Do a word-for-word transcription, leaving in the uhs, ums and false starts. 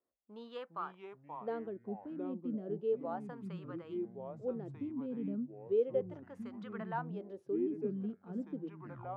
நீயே பார், நாங்கள் குப்பை மேட்டின் அருகே வாசம் செய்வதை உன் அத்திம்பேரிடம் வேறிடத்திற்கு சென்று விடலாம் என்று சொல்லி சொல்லி அனுப்பிவிட்டான்.